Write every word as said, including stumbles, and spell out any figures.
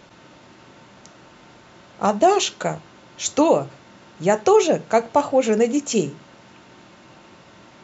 А Дашка, что, я тоже как похожа на детей?